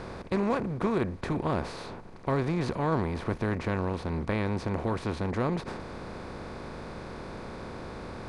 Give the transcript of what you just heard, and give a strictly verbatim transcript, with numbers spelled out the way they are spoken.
And what good to us are these armies with their generals and bands and horses and drums?